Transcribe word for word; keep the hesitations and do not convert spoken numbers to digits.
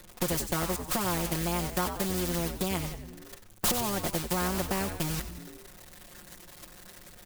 With a startled cry, the man dropped the needle again, clawed at the ground about him.